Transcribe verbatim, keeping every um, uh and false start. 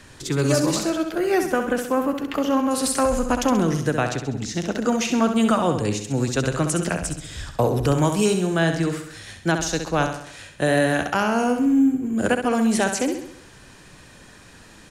Ja słowa? myślę, że to jest dobre słowo, tylko że ono zostało wypaczone już w debacie publicznej, dlatego musimy od niego odejść, mówić o dekoncentracji, o udomowieniu mediów na przykład, a repolonizacja